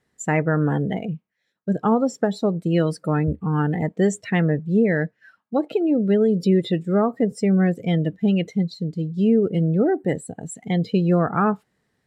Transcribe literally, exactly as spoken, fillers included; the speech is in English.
Cyber Monday. With all the special deals going on at this time of year, what can you really do to draw consumers into paying attention to you and your business and to your offer?